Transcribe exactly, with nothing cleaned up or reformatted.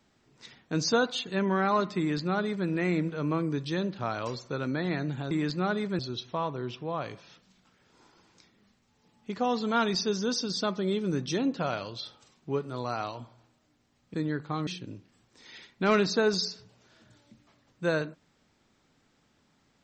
And such immorality is not even named among the Gentiles, that a man has, he is not even his father's wife. He calls them out. He says, this is something even the Gentiles wouldn't allow in your congregation. Now when it says that